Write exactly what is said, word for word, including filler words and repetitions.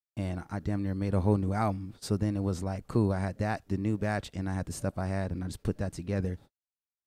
and I damn near made a whole new album. So then it was like, cool, I had that, the new batch, and I had the stuff I had, and I just put that together.